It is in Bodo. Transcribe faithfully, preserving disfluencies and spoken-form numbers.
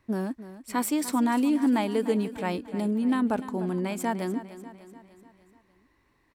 सासे सनालि होननाय लोगोनिफ्राय नोंनि नाम्बारखौ मोननाय जादों।